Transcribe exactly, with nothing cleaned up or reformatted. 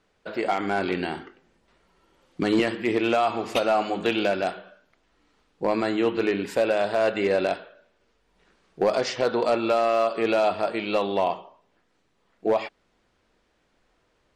أعمالنا من يهده الله فلا مضل له ومن يضلل فلا هادي له وأشهد أن لا إله إلا الله وحده